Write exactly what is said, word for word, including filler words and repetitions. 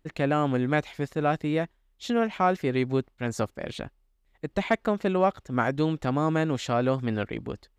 الكلام والمدح في الثلاثية، شنو الحال في ريبوت برنس اوف بيرجا؟ التحكم في الوقت معدوم تماما وشالوه من الريبوت.